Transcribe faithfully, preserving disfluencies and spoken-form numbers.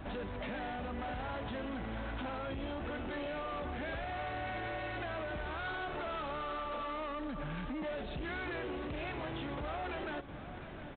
Just can't imagine how you could be okay now that I'm gone. Yes, you didn't mean what you wrote in that